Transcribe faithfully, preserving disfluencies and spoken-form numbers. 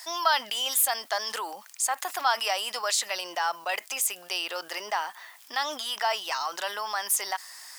ತುಂಬಾ ಡೀಲ್ಸ್ ಅಂತಂದ್ರೂ ಸತತವಾಗಿ ಐದು ವರ್ಷಗಳಿಂದ ಬಡ್ತಿ ಸಿಗದೆ ಇರೋದ್ರಿಂದ ನಂಗೀಗ ಯಾವ್ದ್ರಲ್ಲೂ ಮನ್ಸಿಲ್ಲ.